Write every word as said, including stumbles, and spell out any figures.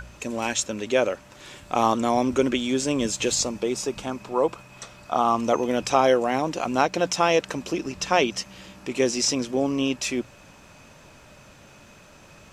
can lash them together. Um, now I'm going to be using is just some basic hemp rope um, that we're going to tie around. I'm not going to tie it completely tight because these things will need to